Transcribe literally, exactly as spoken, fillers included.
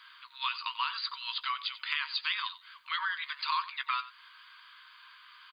was a lot of schools go to pass-fail. We weren't even talking about